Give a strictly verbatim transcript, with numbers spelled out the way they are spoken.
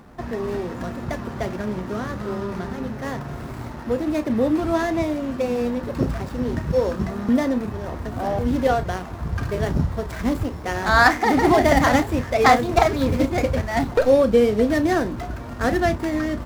하고 뭐 뚝딱뚝딱 이런 일도 하고 막 하니까 뭐든지 하여튼 몸으로 하는 데는 조금 자신이 있고 겁나는 부분은 없었어요. 오히려 막 내가 더 잘할 수 있다. 아. 누구보다 잘할 수 있다. 자신감이 있으셨구나. 어, 네. 왜냐면 아르바이트를